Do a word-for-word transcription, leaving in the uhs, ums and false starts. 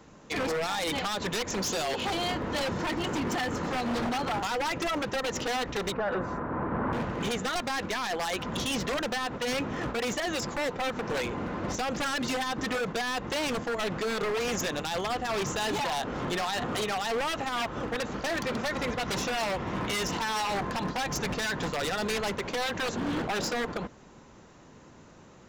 Right, he contradicts himself. He hid the pregnancy test from the mother. I like Dylan McDermott's character because he's not a bad guy. Like, he's doing a bad thing, but he says his quote perfectly. Sometimes you have to do a bad thing for a good reason, and I love how he says yeah. that. You know, I you know I love how one of the favorite, the favorite things about the show is how complex the characters are. You know what I mean? Like, the characters are so complex.